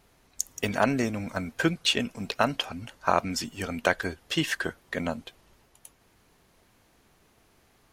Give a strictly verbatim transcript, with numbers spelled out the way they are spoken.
In Anlehnung an Pünktchen und Anton haben sie ihren Dackel Piefke genannt.